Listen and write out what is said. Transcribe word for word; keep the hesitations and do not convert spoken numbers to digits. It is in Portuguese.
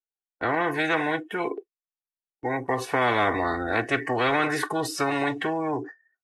É uma vida muito. Como eu posso falar, mano? É tipo, é uma discussão muito